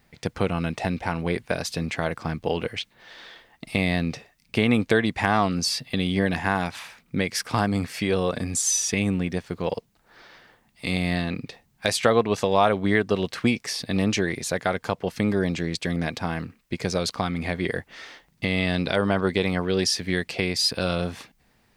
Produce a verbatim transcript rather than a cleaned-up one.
to put on a ten pound weight vest and try to climb boulders. And gaining thirty pounds in a year and a half makes climbing feel insanely difficult. And I struggled with a lot of weird little tweaks and injuries. I got a couple finger injuries during that time because I was climbing heavier. And I remember getting a really severe case of